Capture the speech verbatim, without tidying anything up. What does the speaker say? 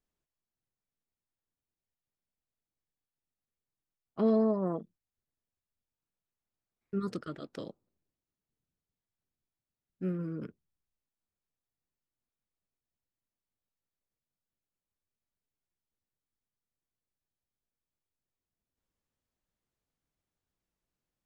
ああ、今とかだと。うん。